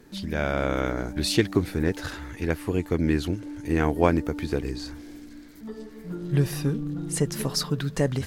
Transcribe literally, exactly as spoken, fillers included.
qu'il a le ciel comme fenêtre et la forêt comme maison, et un roi n'est pas plus à l'aise. Le feu, cette force redoutable et